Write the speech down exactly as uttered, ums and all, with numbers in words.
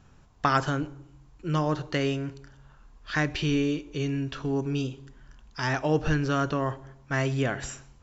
but not being happy into me. I opened the door my ears.